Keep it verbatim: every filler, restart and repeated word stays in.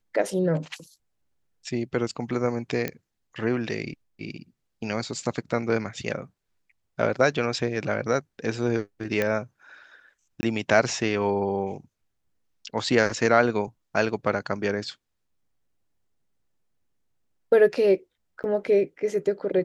casi no. Sí, pero es completamente horrible y, y, y no, eso está afectando demasiado. La verdad, yo no sé, la verdad, eso debería limitarse o, o sí hacer algo, algo para cambiar eso. Pero que, como que, que se te ocurre